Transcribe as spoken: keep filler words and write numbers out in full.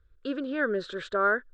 Even here, Mister Starr.